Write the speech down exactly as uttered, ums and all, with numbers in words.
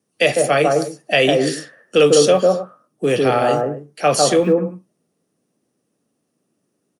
effaith, eich, glywsoch, hwyrhau, calsiwm,